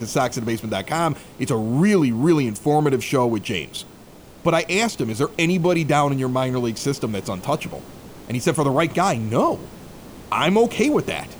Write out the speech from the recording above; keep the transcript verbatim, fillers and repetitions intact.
to sox in the basement dot com. It's a really, really informative show with James. But I asked him, is there anybody down in your minor league system that's untouchable? And he said, for the right guy, no. I'm okay with that.